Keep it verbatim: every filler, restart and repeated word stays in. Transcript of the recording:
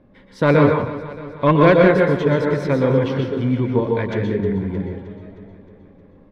سلام. آنقدر دست با چسب که سلامش را دیر و با عجله می‌گوید.